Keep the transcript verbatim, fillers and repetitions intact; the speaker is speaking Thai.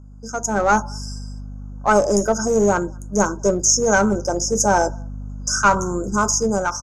ที่เข้าใจว่าออยเองก็พยายามอย่างเต็มที่แล้วเหมือนกันที่จะทำหน้าที่ในละคร